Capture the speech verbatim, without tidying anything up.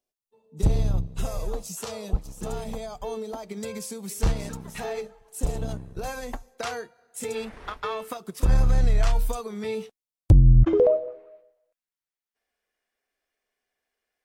Damn, huh, what you saying? My hair on me like a nigga Super Saiyan. Hey, ten, eleven, thirteen. I don't fuck with twelve and they don't fuck with me.